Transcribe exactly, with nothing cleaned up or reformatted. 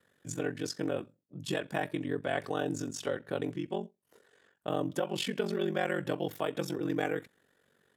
that are just going to jetpack into your back lines and start cutting people. Um, double shoot doesn't really matter. Double fight doesn't really matter.